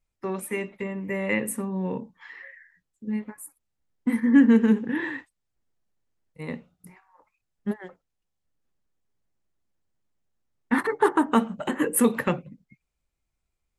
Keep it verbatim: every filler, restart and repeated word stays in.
と晴天で、そう、それがね、うん。そっか。